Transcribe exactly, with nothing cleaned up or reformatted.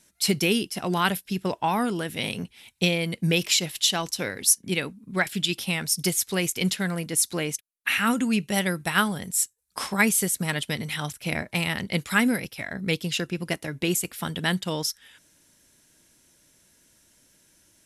to date, a lot of people are living in makeshift shelters, you know, refugee camps, displaced, internally displaced. How do we better balance crisis management in healthcare and in primary care, making sure people get their basic fundamentals